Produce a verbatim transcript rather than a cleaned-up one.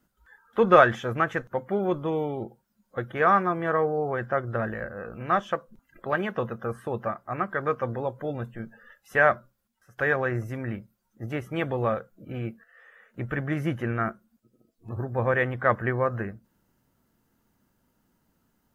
Что дальше? Значит, по поводу океана мирового и так далее. Наша планета, вот эта сота, она когда-то была полностью вся состояла из Земли. Здесь не было и, и приблизительно, грубо говоря, ни капли воды.